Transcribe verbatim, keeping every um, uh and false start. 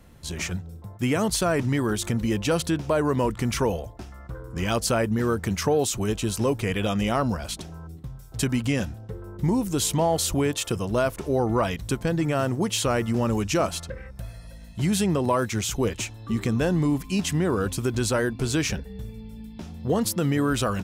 position, the outside mirrors can be adjusted by remote control. The outside mirror control switch is located on the armrest. To begin, move the small switch to the left or right depending on which side you want to adjust. Using the larger switch, you can then move each mirror to the desired position. Once the mirrors are in